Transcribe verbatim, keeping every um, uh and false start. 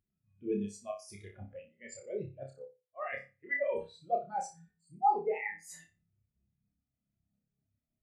doing this Slug Seeker campaign. You guys are ready? Let's go. Alright, here we go. Slugmas Snow Dance.